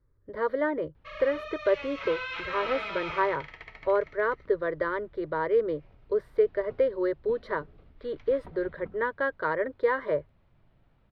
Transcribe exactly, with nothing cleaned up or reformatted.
धवला ने त्रस्त पति को ढाढ़स बंधाया और प्राप्त वरदान के बारे में उससे कहते हुए पूछा कि इस दुर्घटना का कारण क्या है।